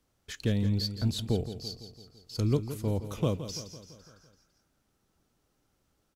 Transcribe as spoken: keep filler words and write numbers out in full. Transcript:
games and sports. So look for clubs